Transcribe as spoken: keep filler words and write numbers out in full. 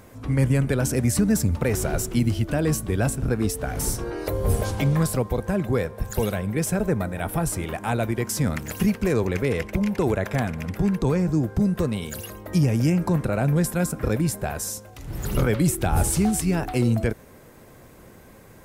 mediante las ediciones impresas y digitales de las revistas. En nuestro portal web podrá ingresar de manera fácil a la dirección doble u doble u doble u punto huracán punto edu punto ni y ahí encontrará nuestras revistas. Revista Ciencia e Internet.